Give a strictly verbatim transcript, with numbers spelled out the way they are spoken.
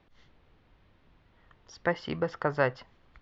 спасибо сказать